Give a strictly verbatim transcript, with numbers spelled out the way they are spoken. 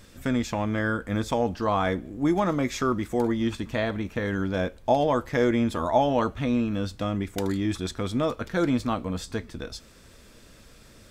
finish on there and it's all dry, we want to make sure before we use the cavity coater that all our coatings or all our painting is done before we use this, because a coating is not going to stick to this.